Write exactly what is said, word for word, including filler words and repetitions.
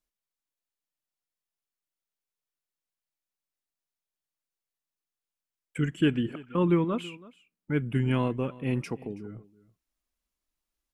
Türkiye'de ihale alıyorlar ve dünyada en çok oluyor.